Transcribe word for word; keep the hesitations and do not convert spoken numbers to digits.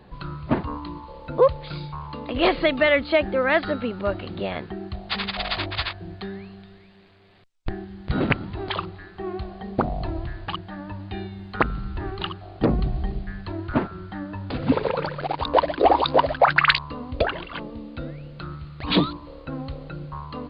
Oops. I guess I better check the recipe book again.